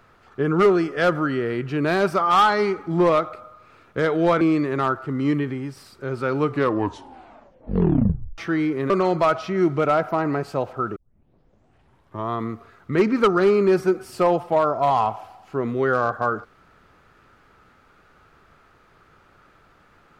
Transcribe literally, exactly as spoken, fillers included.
in really every age. And as I look at what's in our communities, as I look at what's tree, and I don't know about you, but I find myself hurting. Um, maybe the rain isn't so far off from where our heart.